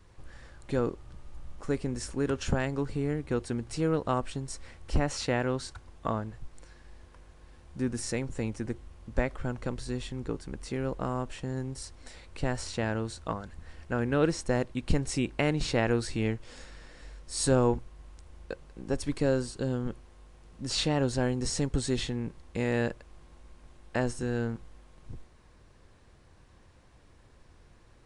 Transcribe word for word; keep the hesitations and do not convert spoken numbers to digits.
Go click in this little triangle here, go to material options, cast shadows on. Do the same thing to the background composition, go to material options, cast shadows on. Now I notice that you can't see any shadows here, so uh, that's because um, the shadows are in the same position uh, as the